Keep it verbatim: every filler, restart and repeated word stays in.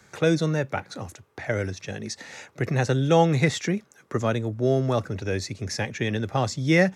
clothes on their backs after perilous journeys. Britain has a long history of providing a warm welcome to those seeking sanctuary, and in the past year,